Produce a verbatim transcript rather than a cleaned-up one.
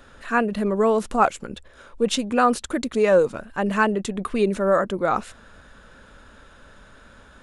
handed him a roll of parchment, which he glanced critically over and handed to the Queen for her autograph.